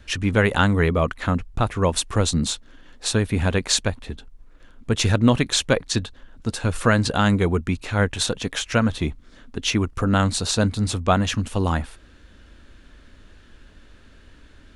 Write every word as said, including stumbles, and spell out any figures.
should be very angry about Count Paterov's presence, Sophie had expected. But she had not expected that her friend's anger would be carried to such extremity that she would pronounce a sentence of banishment for life.